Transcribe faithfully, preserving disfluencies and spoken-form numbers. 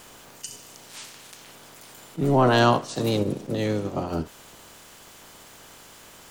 Anyone else? Any new uh,